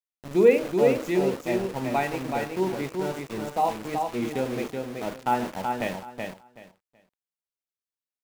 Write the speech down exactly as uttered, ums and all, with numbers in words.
Doing, doing, doing, and combining the two business in Southeast Asia makes a ton of sense.